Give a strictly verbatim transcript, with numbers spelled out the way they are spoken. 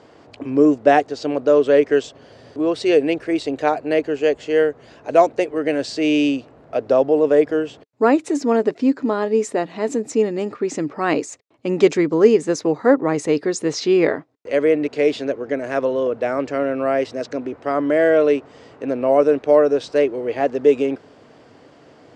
move back to some of those acres. We will see an increase in cotton acres next year. I don't think we're going to see a double of acres. Rice is one of the few commodities that hasn't seen an increase in price, and Guidry believes this will hurt rice acres this year. Every indication that we're going to have a little downturn in rice, and that's going to be primarily in the northern part of the state where we had the big increase.